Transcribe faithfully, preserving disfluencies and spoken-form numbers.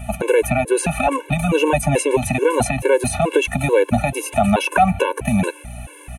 Нравится радио эс эф эм, либо нажимайте на символ Telegram на сайте радио эс эф эм точка би вай. Находите там наш контакт именно.